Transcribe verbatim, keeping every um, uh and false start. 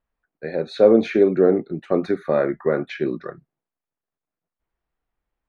They have seven children and twenty-five grandchildren.